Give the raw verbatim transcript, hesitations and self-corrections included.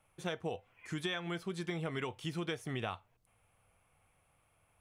살포, 규제 약물 소지 등 혐의로 기소됐습니다.